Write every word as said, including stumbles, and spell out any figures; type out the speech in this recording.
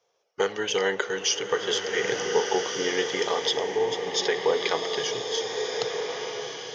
Members are encouraged to participate in the local community ensembles and statewide competitions.